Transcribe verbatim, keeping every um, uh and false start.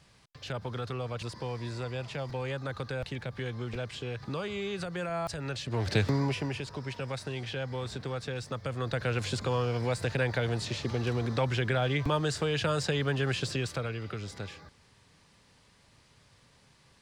Trzeba pogratulować zespołowi z Zawiercia, bo jednak o te kilka piłek był lepszy. No i zabiera cenne trzy punkty. Musimy się skupić na własnej grze, bo sytuacja jest na pewno taka, że wszystko mamy we własnych rękach, więc jeśli będziemy dobrze grali, mamy swoje szanse i będziemy się starali wykorzystać.